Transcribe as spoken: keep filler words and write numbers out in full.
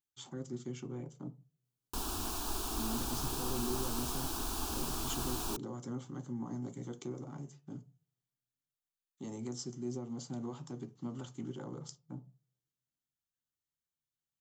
مش الحاجات اللي فيها شبهات، فاهم؟ يعني عندك مثلا حوار الليزر مثلا، آه، في شبهات لو هتعمله في أماكن معينة، لكن غير كده لأ عادي، فاهم؟ يعني جلسة ليزر مثلا الواحدة بمبلغ كبير أوي أصلا، فاهم؟